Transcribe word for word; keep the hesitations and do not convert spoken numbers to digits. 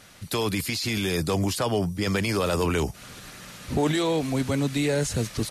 Todo difícil. Don Gustavo, bienvenido a la W. Julio, muy buenos días a tus